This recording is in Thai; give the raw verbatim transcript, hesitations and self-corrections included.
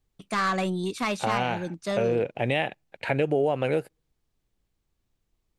อีกาอะไรอย่างงี้ใช่อ่าใช่เวนเจอเออร์อันเนี้ย Thunderbolt อ่ะมันก็